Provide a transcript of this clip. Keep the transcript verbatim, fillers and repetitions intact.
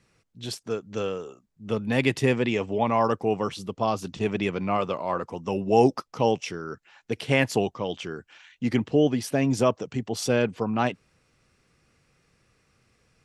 just the the the negativity of one article versus the positivity of another article, the woke culture, the cancel culture. You can pull these things up that people said from night